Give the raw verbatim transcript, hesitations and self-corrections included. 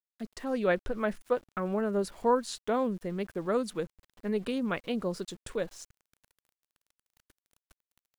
I tell you, I put my foot on one of those horrid stones they make the roads with, and it gave my ankle such a twist."